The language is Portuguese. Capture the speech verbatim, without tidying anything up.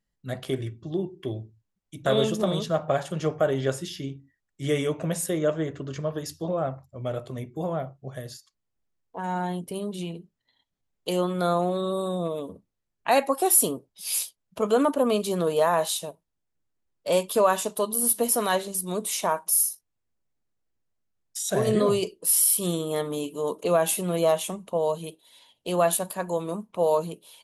naquele Pluto e tava justamente Uhum. na parte onde eu parei de assistir. E aí eu comecei a ver tudo de uma vez por lá. Eu maratonei por lá, o resto. Ah, entendi. Eu não. Ah, é porque assim, o problema pra mim de Inuyasha é que eu acho todos os personagens muito chatos. O Sério? Inui... Sim, amigo, eu acho o Inuyasha um porre. Eu acho a Kagome um porre.